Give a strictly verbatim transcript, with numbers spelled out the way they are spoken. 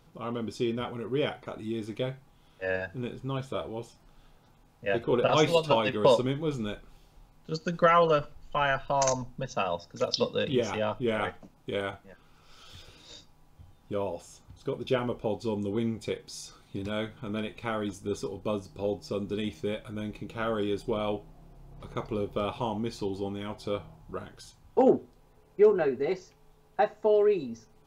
I remember seeing that one at React a couple of years ago. Yeah. And it was nice, that was. Yeah. They called it Ice Tiger or something, wasn't it? Does the Growler fire harm missiles? Because that's what the yeah, E C R yeah, yeah, yeah, yeah. Yes. It's got the jammer pods on the wingtips, you know, and then it carries the sort of buzz pods underneath it, and then can carry as well a couple of uh, harm missiles on the outer racks. Oh, you'll know this. F four E's.